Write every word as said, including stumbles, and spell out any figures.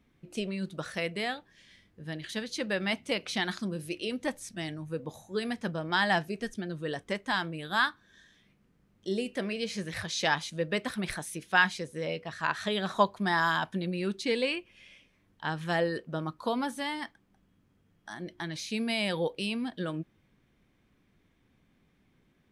אינטימיות בחדר, ואני חושבת שבאמת כשאנחנו מביאים את עצמנו ובוחרים את הבמה להביא את עצמנו ולתת את האמירה, לי תמיד יש איזה חשש, ובטח מחשיפה שזה ככה הכי רחוק מהפנימיות שלי, אבל במקום הזה אנשים רואים, לומדים,